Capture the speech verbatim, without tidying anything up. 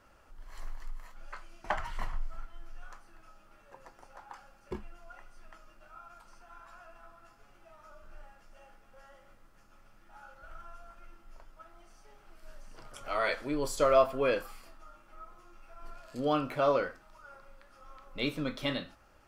Alright, we will start off with one color. Nathan MacKinnon.